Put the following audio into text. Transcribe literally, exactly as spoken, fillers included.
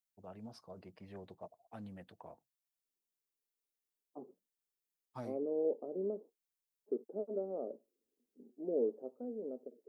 ことありますか？劇場とかアニメとか。あ、はあい。の、あります。ただ、もう社会人になった時